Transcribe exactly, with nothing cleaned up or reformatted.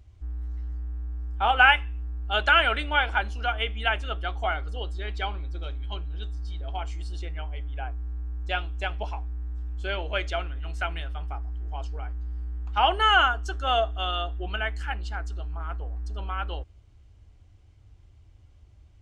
好，来，呃，当然有另外一个函数叫 A B line， 这个比较快啊，可是我直接教你们这个，以后你们就只记得画趋势线用 A B line， 这样这样不好，所以我会教你们用上面的方法把图画出来。好，那这个呃，我们来看一下这个 model， 这个 model。